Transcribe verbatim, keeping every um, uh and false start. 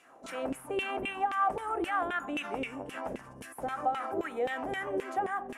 Şemsiyeni yağmur yağabilir, sabah uyanınca